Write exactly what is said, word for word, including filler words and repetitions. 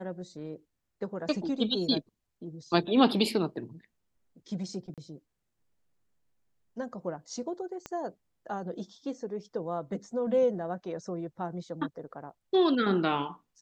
並ぶし、で、ほら、セキュリティがいるし。まあ、今厳しくなってるもんね。厳しい、厳しい。なんかほら、仕事でさ、あの、行き来する人は別のレーンなわけよ。そういうパーミッション持ってるから。そうなんだ。